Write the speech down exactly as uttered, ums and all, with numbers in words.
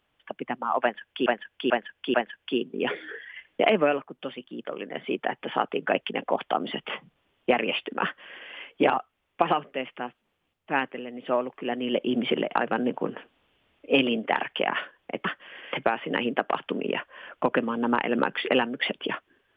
pitämään ovensa kiinni, kiinni, kiinni, kiinni. Ja, ja ei voi olla kuin tosi kiitollinen siitä, että saatiin kaikki ne kohtaamiset järjestymään. Ja palautteesta päätellen, niin se on ollut kyllä niille ihmisille aivan niin kuin elintärkeää, että he pääsivät näihin tapahtumiin ja kokemaan nämä elämykset ja